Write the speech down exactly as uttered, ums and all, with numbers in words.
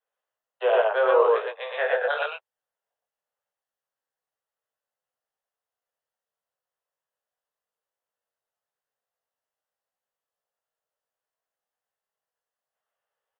Ya, pero en, en general,